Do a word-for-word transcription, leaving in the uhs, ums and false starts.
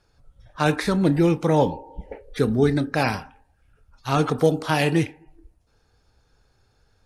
ហើយខ្ញុំមិនយល់ព្រមជាមួយនឹងការហើយកពងផែនេះ